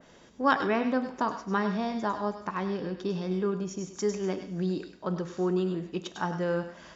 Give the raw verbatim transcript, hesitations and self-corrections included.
What random talks? My hands are all tired. Okay, hello. This is just like we on the phoning with each other.